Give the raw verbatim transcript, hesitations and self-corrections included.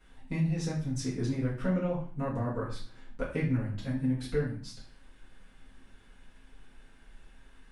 In his infancy is neither criminal nor barbarous, but ignorant and inexperienced.